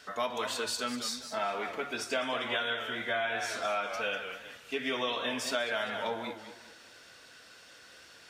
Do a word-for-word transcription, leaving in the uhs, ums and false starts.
bubbler systems. Uh, we put this demo together for you guys uh, to give you a little insight on what we